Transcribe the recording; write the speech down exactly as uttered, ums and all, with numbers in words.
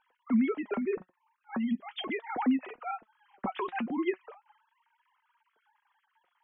위험성은 아니면 그쪽의 상황이 될까? 나도 잘 모르겠어.